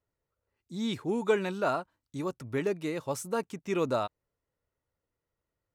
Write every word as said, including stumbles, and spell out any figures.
ಈ ಹೂಗಳ್ನೆಲ್ಲ ಇವತ್ತ್ ಬೆಳಗ್ಗೆ ಹೊಸ್ದಾಗ್ ಕಿತ್ತಿರೋದಾ?